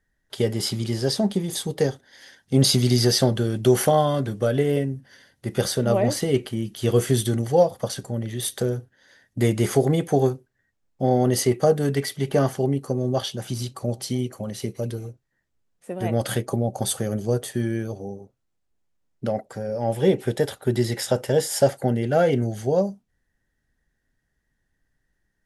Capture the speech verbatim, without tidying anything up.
qu'il y a des civilisations qui vivent sous terre. Une civilisation de dauphins, de baleines, des personnes Ouais. avancées et qui, qui refusent de nous voir parce qu'on est juste euh, des, des fourmis pour eux. On n'essaie pas de d'expliquer à un fourmi comment marche la physique quantique, on n'essaie pas de, C'est de vrai. montrer comment construire une voiture. ou- Donc, euh, en vrai, peut-être que des extraterrestres savent qu'on est là et nous voient.